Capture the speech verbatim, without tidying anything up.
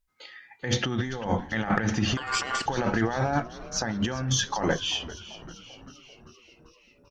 Estudió en la prestigiosa escuela privada Saint John's College.